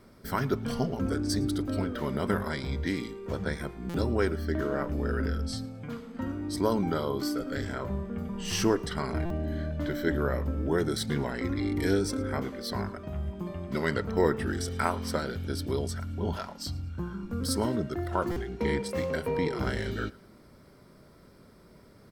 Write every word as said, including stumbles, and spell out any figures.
Find a poem that seems to point to another I E D, but they have no way to figure out where it is. Sloan knows that they have short time to figure out where this new I E D is and how to disarm it. Knowing that poetry is outside of his wheelhouse, Sloan and the department engaged the F B I and her